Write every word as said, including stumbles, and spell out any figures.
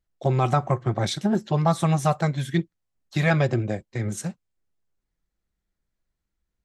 Onlardan korkmaya başladım ve ondan sonra zaten düzgün giremedim de denize.